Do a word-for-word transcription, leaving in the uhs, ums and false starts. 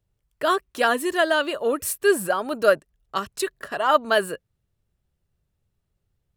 کانٛہہ کیٛاز رلاوِ اوٹس تہٕ زامُت دۄد؟ اتھ چھ خراب مزٕ۔